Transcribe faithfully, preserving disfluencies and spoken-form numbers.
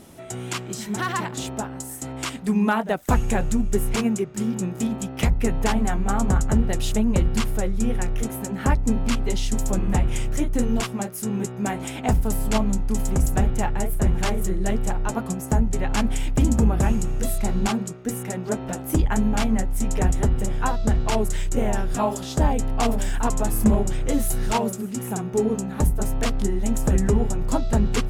Ich mach keinen Spaß. Du Motherfucker, du bist hängen geblieben wie die Kacke deiner Mama an deinem Schwengel. Du Verlierer, kriegst nen Haken wie der Schuh von Nike. Trete nochmal zu mit mein Air Force One und du fliegst weiter als ein Reiseleiter, aber kommst dann wieder an wie ein Boomerang. Du bist kein Mann, du bist kein Rapper. Zieh an meiner Zigarette, atme aus, der Rauch steigt auf, aber Smoke ist raus. Du liegst am Boden, hast das Battle längst verloren. Kontern bitte